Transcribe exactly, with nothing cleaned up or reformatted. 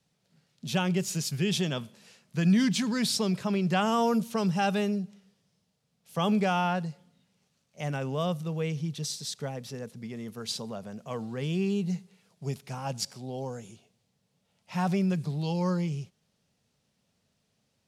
John gets this vision of the new Jerusalem coming down from heaven, from God. And I love the way he just describes it at the beginning of verse eleven. Arrayed with God's glory, having the glory